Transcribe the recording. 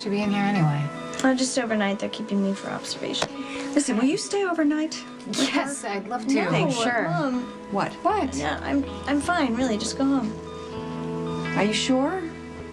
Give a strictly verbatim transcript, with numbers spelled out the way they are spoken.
to be in here anyway? Oh, just overnight. They're keeping me for observation. Listen, will you stay overnight? Yes, her? I'd love to. No, sure. Mom. What? What? Yeah, I'm I'm fine, really. Just go home. Are you sure?